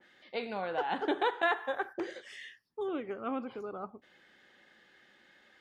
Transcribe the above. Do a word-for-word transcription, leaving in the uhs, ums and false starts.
Ignore that. Oh my god, I'm gonna cut that off.